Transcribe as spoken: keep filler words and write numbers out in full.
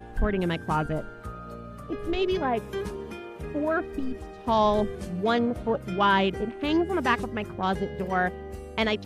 hoarding in my closet. It's maybe like four feet tall, one foot wide. It hangs on the back of my closet door, and I